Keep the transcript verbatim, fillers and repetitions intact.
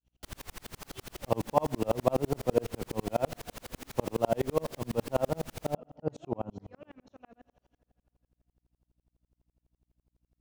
El poble va desaparèixer pel gas per l'aigua embassada a Assuan.